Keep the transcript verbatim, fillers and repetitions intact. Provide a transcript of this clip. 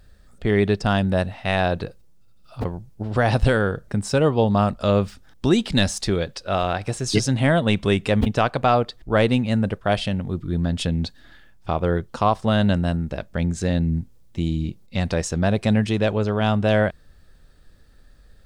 period of time that had a rather considerable amount of bleakness to it. Uh, I guess it's just yeah. inherently bleak. I mean, talk about writing in the Depression. We, we mentioned Father Coughlin, and then that brings in the anti-Semitic energy that was around there.